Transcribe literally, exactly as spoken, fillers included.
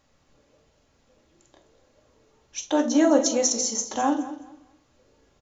что делать если сестра